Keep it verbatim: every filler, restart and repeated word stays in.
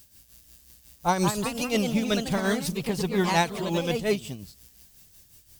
I'm speaking in human terms because of your natural limitations.